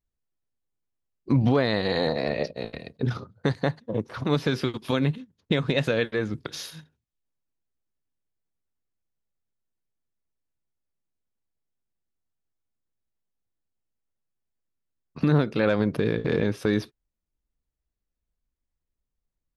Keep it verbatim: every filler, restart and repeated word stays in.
Bueno, ¿cómo se supone que voy a saber eso? No, claramente estoy